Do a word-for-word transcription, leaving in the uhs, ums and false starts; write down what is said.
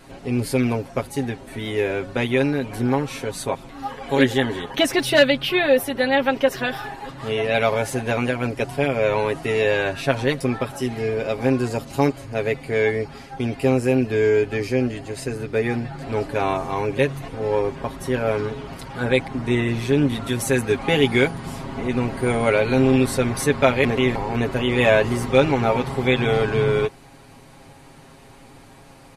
Et nous sommes donc partis depuis euh, Bayonne dimanche soir pour le J M J. Qu'est-ce que tu as vécu euh, ces dernières vingt-quatre heures? Et alors ces dernières vingt-quatre heures euh, ont été euh, chargées. Nous sommes partis de, à vingt-deux heures trente avec euh, une quinzaine de, de jeunes du diocèse de Bayonne, donc à, à Anglette, pour euh, partir euh, avec des jeunes du diocèse de Périgueux. Et donc euh, voilà, là nous nous sommes séparés. On est arrivé à Lisbonne, on a retrouvé le, le